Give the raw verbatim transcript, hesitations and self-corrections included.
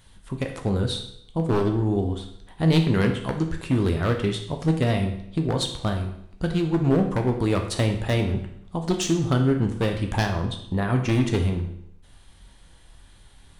forgetfulness of all the rules, and ignorance of the peculiarities of the game he was playing. But he would more probably obtain payment of the two hundred thirty pounds now due to him.